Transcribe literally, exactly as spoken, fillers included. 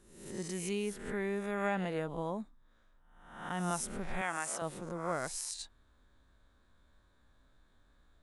the disease prove irremediable, I must prepare myself for the worst.